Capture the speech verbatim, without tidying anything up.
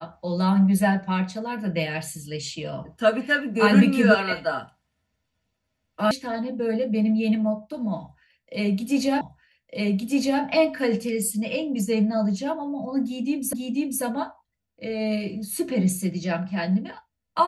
olan güzel parçalar da değersizleşiyor. Tabii tabii Halbuki görünmüyor böyle arada. beş tane böyle benim yeni mottom o. Ee, gideceğim e, gideceğim en kalitelisini, en güzelini alacağım ama onu giydiğim giydiğim zaman e, süper hissedeceğim kendimi.